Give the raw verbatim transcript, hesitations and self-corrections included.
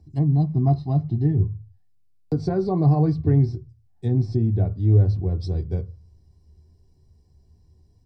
there's nothing much left to do. It says on the Holly Springs N C dot U S website that